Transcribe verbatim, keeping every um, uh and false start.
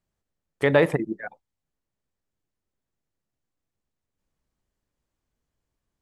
Cái đấy thì